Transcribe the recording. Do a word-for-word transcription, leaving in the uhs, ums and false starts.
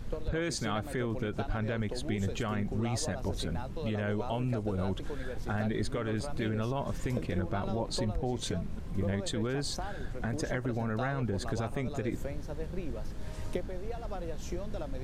Personally, I feel that the pandemic has been a giant reset button, you know, on the world, and it's got us doing a lot of thinking about what's important, you know, to us and to everyone around us, because I think that it